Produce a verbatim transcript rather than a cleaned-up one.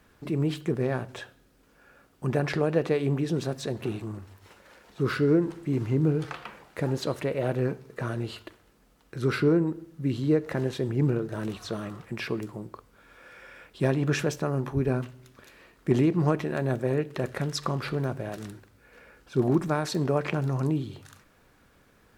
ihm nicht gewährt. Und dann schleudert er ihm diesen Satz entgegen. So schön wie im Himmel kann es auf der Erde gar nicht, so schön wie hier kann es im Himmel gar nicht sein. Entschuldigung. Ja, liebe Schwestern und Brüder, wir leben heute in einer Welt, da kann es kaum schöner werden. So gut war es in Deutschland noch nie.